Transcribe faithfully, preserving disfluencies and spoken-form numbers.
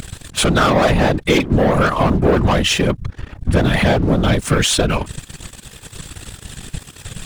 So now I had eight more on board my ship than I had when I first set out.